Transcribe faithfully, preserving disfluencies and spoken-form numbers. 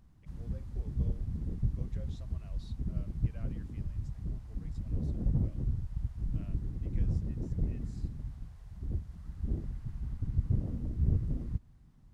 well then cool, go go judge someone else, um, get out of your feelings, and we'll, we'll bring someone else in as well. Um, because it's it's